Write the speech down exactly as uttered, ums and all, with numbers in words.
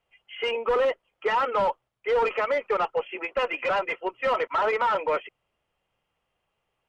singole che hanno teoricamente una possibilità di grandi funzioni, ma rimangono